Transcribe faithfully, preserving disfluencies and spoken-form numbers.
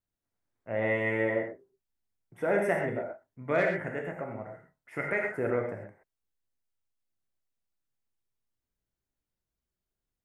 آه... سؤال سهل بقى، بايرن خدتها كام مرة؟ مش محتاج اختيارات انت.